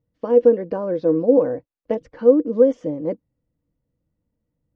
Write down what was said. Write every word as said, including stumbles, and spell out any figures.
five hundred dollars or more. That's code LISTEN at